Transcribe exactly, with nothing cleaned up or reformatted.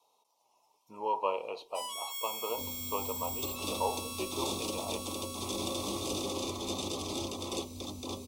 Nur weil es beim Nachbarn brennt, sollte man nicht die Rauchentwicklung in der eigenen